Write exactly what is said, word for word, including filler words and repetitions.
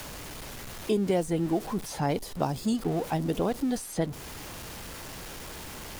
In der Sengoku-Zeit war Higo ein bedeutendes Zentrum.